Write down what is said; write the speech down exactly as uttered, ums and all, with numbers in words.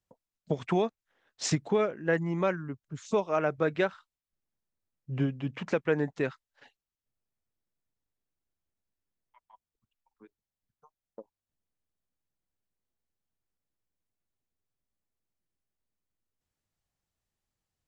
Pour toi, c'est quoi l'animal le plus fort à la bagarre de, de toute la planète Terre?